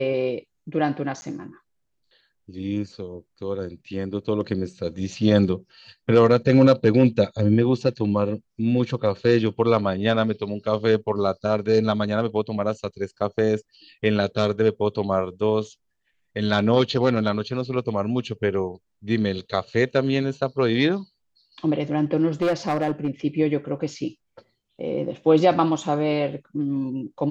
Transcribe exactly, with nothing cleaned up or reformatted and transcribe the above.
eh, durante una semana. Listo, doctora, entiendo todo lo que me estás diciendo, pero ahora tengo una pregunta. A mí me gusta tomar mucho café. Yo por la mañana me tomo un café, por la tarde, en la mañana me puedo tomar hasta tres cafés, en la tarde me puedo tomar dos, en la noche, bueno, en la noche no suelo tomar mucho, pero dime, ¿el café también está prohibido? Hombre, durante unos días ahora al principio yo creo que sí. Eh, después ya vamos a ver mmm,